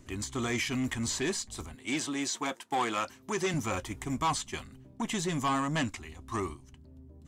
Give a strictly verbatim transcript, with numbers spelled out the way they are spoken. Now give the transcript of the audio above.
Installation consists of an easily swept boiler with inverted combustion, which is environmentally approved.